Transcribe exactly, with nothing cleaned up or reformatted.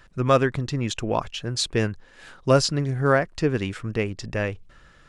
The mother continues to watch and spin, lessening her activity from day to day.